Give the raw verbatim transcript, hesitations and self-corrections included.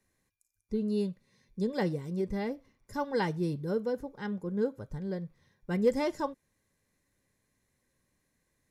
Tuy nhiên, những lời dạy như thế không là gì đối với phúc âm của nước và Thánh Linh, và như thế không